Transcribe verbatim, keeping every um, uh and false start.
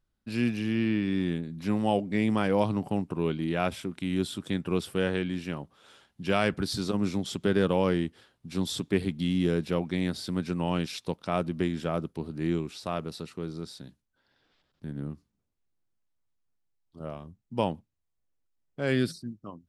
de, de, de um alguém maior no controle. E acho que isso quem trouxe foi a religião. De, ai, precisamos de um super-herói, de um super-guia, de alguém acima de nós, tocado e beijado por Deus, sabe? Essas coisas assim. Entendeu? É. Bom, é isso então.